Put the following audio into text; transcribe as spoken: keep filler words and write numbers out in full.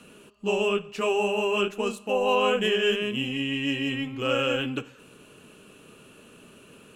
Lord George was born in England.